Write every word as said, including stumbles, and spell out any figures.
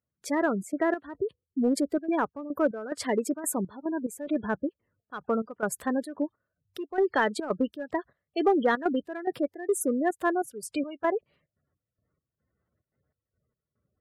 ଯାହାର ଅଂଶୀଦାର ଭାବି ମୁଁ ଯେତେବେଳେ ଆପଣଙ୍କ ଦଳ ଛାଡ଼ିଯିବା ସମ୍ଭାବନା ବିଷୟରେ ଭାବେ ଆପଣଙ୍କ ପ୍ରସ୍ଥାନ ଯୋଗୁଁ କିପରି କାର୍ଯ୍ୟ ଅଭିଜ୍ଞତା ଏବଂ ଜ୍ଞାନ ବିତରଣ କ୍ଷେତ୍ରରେ ଶୂନ୍ୟ ସ୍ଥାନ ସୃଷ୍ଟି ହୋଇପାରେ